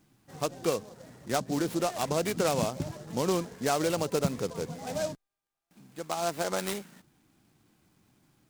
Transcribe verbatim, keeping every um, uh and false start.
हक्क यापुढे सुद्धा अबाधित राहावा म्हणून यावेळेला मतदान करतात. जे बाळासाहेबांनी